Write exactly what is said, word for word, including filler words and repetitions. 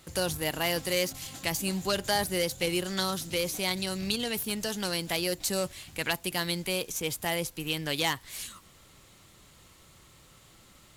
de Radio tres, casi en puertas de despedirnos de ese año mil novecientos noventa y ocho que prácticamente se está despidiendo ya.